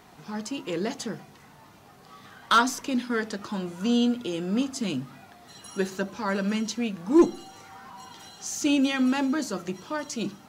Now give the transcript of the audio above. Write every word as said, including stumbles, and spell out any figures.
party a letter asking her to convene a meeting with the parliamentary group, senior members of the party,